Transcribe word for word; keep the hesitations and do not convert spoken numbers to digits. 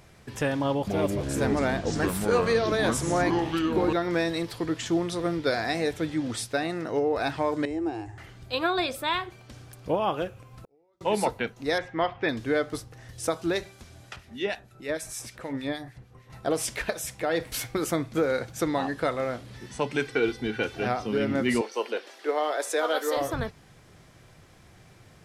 Temaet vårt i hvert fall. Stemmer det. Men før vi gjør det, så må jeg gå i gang med en introduksjonsrunde. Jeg heter Jostein, og jeg har med meg Inger-Lise og Are og Martin. Yes, Martin, du er på satellitt. Yeah. Yes, konge. Eller Skype, som, som mange ja. kaller det. Satellitt høres mye fetere, ja, så vi, vi går på satellitt. Du har, jeg ser det, du har